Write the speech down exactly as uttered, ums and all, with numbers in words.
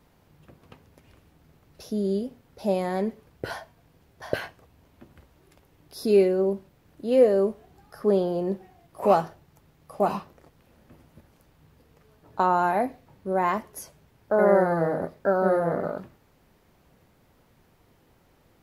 P, pan, p, p. Q, U, queen, qua, qua. R, rat, er, er.